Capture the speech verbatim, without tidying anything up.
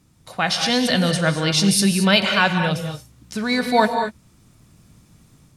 questions and those revelations. So you might have, you know, three or four